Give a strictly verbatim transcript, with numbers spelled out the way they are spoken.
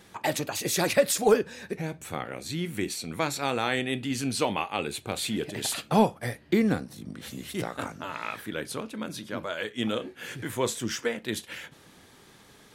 Also das ist ja jetzt wohl... Herr Pfarrer, Sie wissen, was allein in diesem Sommer alles passiert ist. Oh, erinnern Sie mich nicht daran. Ja, vielleicht sollte man sich aber erinnern, bevor es zu spät ist.